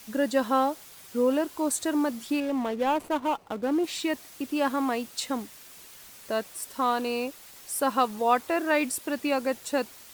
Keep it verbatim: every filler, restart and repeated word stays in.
अग्रजः, roller coaster मध्ये मया सह अगमिष्यत् इति अहम् ऐच्छम्। तत् स्थाने सः वाटर् रैड्स् प्रति अगच्छत्।